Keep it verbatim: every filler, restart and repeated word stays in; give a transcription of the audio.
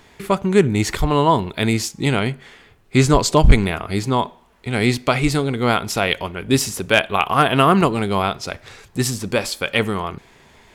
fucking good, and he's coming along, and he's, you know, he's not stopping now. He's not, you know, he's but he's not going to go out and say, oh no, this is the best. Like I and I'm not going to go out and say this is the best for everyone.